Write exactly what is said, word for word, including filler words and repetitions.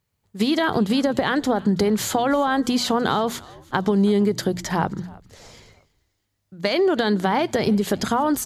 wieder und wieder beantworten, den Followern, die schon auf Abonnieren gedrückt haben. Wenn du dann weiter in die Vertrauens